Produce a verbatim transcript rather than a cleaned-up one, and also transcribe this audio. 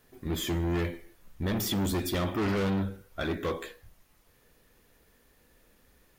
Monsieur Muet, même si vous étiez un peu jeune, à l'époque.